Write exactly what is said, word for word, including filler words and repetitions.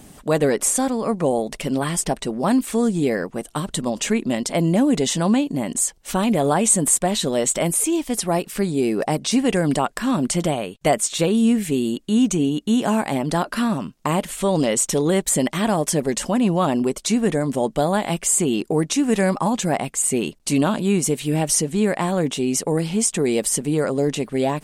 Whether it's subtle or bold, can last up to one full year with optimal treatment and no additional maintenance. Find a licensed specialist and see if it's right for you at Juvederm dot com today. That's J U V E D E R M dot com. Add fullness to lips in adults over twenty-one with Juvederm Volbella X C or Juvederm Ultra X C. Do not use if you have severe allergies or a history of severe allergic reactions.